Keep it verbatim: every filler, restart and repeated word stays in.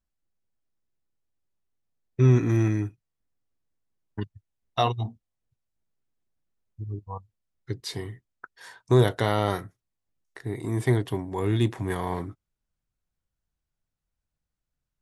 음, 음. 따로. 음, 그치. 너는 약간 그 인생을 좀 멀리 보면